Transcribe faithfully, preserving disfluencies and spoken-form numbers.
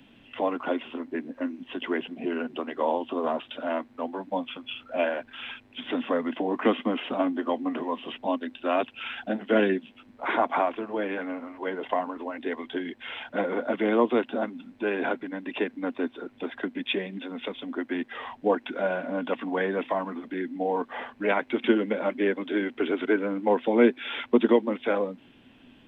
flood crisis in, in situation here in Donegal for the last um, number of months, since, uh, since well before Christmas, and the government was responding to that in a very haphazard way, and in a way that farmers weren't able to uh, avail of it. And they had been indicating that this, this could be changed and the system could be worked uh, in a different way, that farmers would be more reactive to and, and be able to participate in it more fully. But the government fell